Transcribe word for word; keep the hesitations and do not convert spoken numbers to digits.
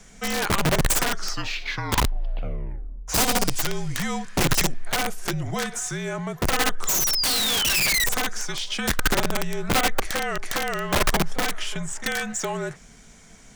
Yeah, I'm a Texas true. Who do you think you effing with? See, I'm a third Texas chick. I know you like hair, hair, my complexion, skin's on it.